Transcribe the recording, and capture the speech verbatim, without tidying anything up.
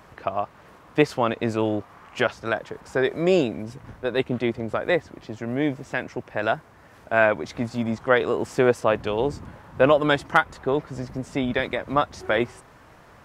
car. This one is all just electric. So it means that they can do things like this, which is remove the central pillar, uh, which gives you these great little suicide doors. They're not the most practical because, as you can see, you don't get much space.